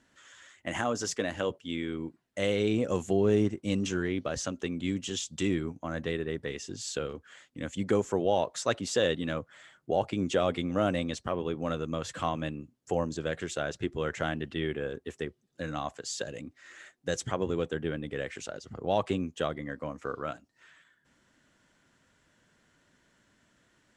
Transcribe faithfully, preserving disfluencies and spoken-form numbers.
And how is this going to help you, A, avoid injury by something you just do on a day-to-day basis? So, you know, if you go for walks, like you said, you know, walking, jogging, running is probably one of the most common forms of exercise people are trying to do to, if they in an office setting, that's probably what they're doing to get exercise. Walking, jogging, or going for a run.